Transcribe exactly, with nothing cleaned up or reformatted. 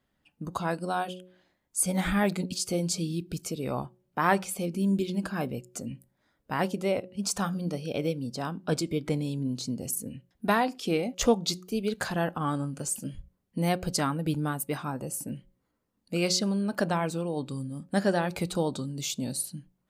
Bu kaygılar seni her gün içten içe yiyip bitiriyor. Belki sevdiğin birini kaybettin. Belki de hiç tahmin dahi edemeyeceğim acı bir deneyimin içindesin. Belki çok ciddi bir karar anındasın. Ne yapacağını bilmez bir haldesin. Ve yaşamın ne kadar zor olduğunu, ne kadar kötü olduğunu düşünüyorsun.